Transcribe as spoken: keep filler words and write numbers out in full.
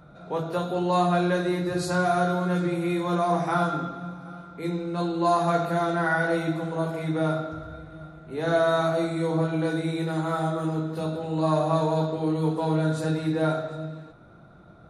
واتقوا الله الذي تساءلون به والأرحام إن الله كان عليكم رقيبا يا أيها الذين آمنوا اتقوا الله وقولوا قولا سديدا